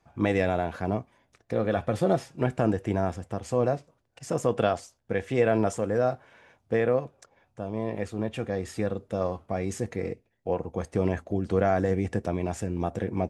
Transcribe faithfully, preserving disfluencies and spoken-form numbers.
media naranja, ¿no? Creo que las personas no están destinadas a estar solas. Quizás otras prefieran la soledad, pero también es un hecho que hay ciertos países que por cuestiones culturales, ¿viste? También hacen matri-